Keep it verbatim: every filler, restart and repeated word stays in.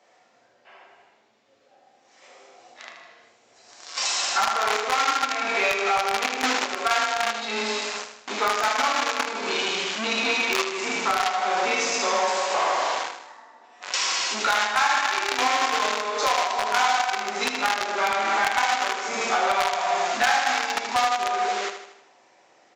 After the one year, I will listen to the right teachings because I'm not going to be making a feedback for this stuff. You can ask if you want to talk to have a zip and you can ask for zip alone. That is because